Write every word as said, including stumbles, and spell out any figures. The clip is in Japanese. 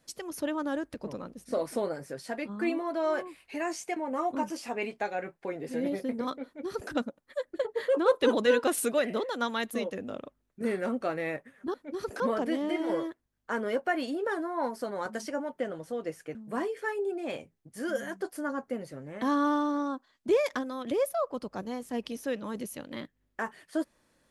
してもそれは鳴るってことなんですね。そう、そうなんですよ。しゃべっくりモードを減らしてもなおかつ喋りたがるっぽいんですよね。えー、な、なんかなんてモデルかすごい、どんな名前ついてるんだろう。ね、なんかね、な、なんかまあ、で、でも、ね。あの、やっぱり今の、その、私が持ってるのもそうですけど、うん、Wi-Fi にね、ずーっとつながってるんですよね。ああ、で、あの、冷蔵庫とかね、最近そういうの多いですよね。あ、そう